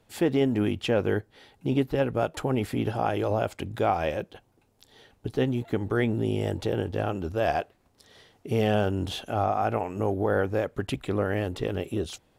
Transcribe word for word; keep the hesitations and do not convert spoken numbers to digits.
fit into each other. And you get that about twenty feet high, you'll have to guy it. But then you can bring the antenna down to that. And uh, I don't know where that particular antenna is